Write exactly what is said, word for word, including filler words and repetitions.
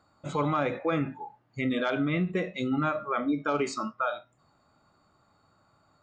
en forma de cuenco, generalmente en una ramita horizontal.